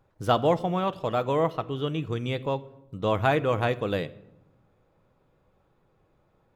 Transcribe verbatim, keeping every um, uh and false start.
যাবৰ সময়ত সদাগৰৰ সাতোজনী ঘৈণীয়েকক দঢ়াই দঢ়াই কলে